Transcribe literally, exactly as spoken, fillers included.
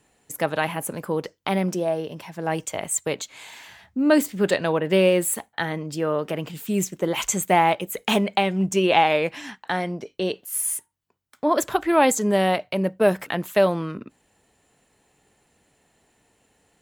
discovered I had something called N M D A encephalitis, which most people don't know what it is, and you're getting confused with the letters there. It's N M D A, and it's what well, was popularised in the in the book and film